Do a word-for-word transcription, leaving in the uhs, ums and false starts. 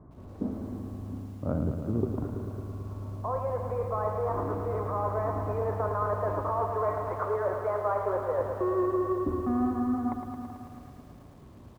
Understood. All units be advised, we have a pursuit in progress. Units on non-essential calls directed to clear and stand by to assist.